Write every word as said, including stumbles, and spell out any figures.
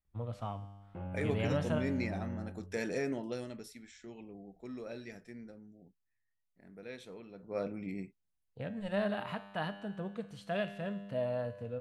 برمجة صعبة كده ايوه يعني كده، طمني يا عم، مثلا. انا كنت قلقان والله وانا بسيب الشغل وكله قال لي هتندم و... يعني بلاش اقول لك بقى قالوا لي ايه. يا ابني لا لا، حتى حتى انت ممكن تشتغل فاهم، ت- تبقى